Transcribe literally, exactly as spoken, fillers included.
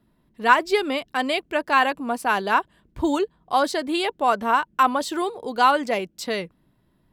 राज्यमे अनेक प्रकारक मसाला, फूल, औषधीय पौधा आ मशरूम उगाओल जाइत छै।